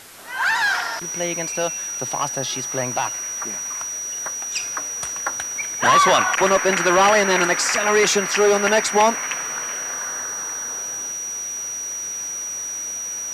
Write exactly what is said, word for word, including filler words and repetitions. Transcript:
You play against her, the faster she's playing back. Yeah. Nice one. One up into the rally and then an acceleration through on the next one.